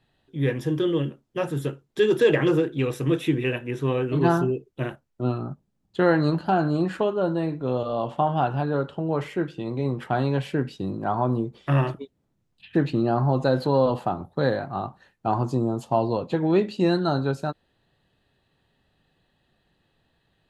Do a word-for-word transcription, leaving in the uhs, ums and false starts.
远程登录那是什这个这两个是有什么区别呢？你说如果是你看，嗯嗯，就是您看您说的那个方法，它就是通过视频给你传一个视频，然后你可啊以视频，然后再做反馈啊，然后进行操作。这个 V P N 呢，就像